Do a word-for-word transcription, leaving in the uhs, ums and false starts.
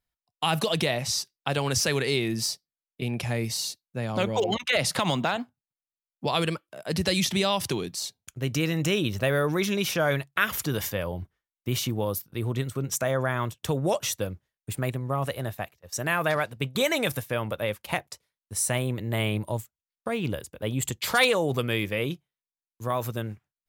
I've got a guess. I don't want to say what it is in case they are no, wrong. No, go on, guess. Come on, Dan. Well, I would. Uh, did they used to be afterwards? They did indeed. They were originally shown after the film. The issue was that the audience wouldn't stay around to watch them, which made them rather ineffective. So now they're at the beginning of the film, but they have kept the same name of trailers. But they used to trail the movie rather than